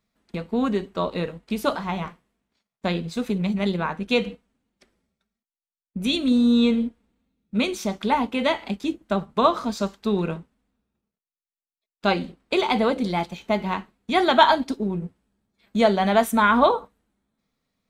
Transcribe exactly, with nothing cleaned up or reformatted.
يقود الطائرة تسوقها يعني. طيب نشوف المهنة اللي بعد كده. دي مين؟ من شكلها كده أكيد طباخة شطورة. طيب إيه الأدوات اللي هتحتاجها؟ يلا بقى انتوا قولوا. يلا أنا بسمع أهو.